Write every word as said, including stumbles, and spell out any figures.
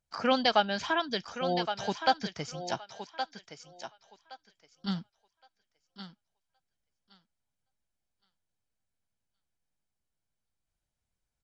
그런 데 가면 사람들 그런 데 가면 더 따뜻해 진짜. 더 따뜻해 진짜. 더 따뜻해 진짜. 응. 응.